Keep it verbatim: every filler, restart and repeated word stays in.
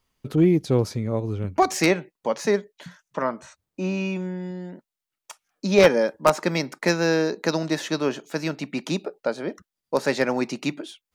gratuitos ou assim, algo do género. Pode ser, pode ser. Pronto. E, e era, basicamente, cada, cada um desses jogadores fazia um tipo de equipa, estás a ver? Ou seja, eram oito equipas.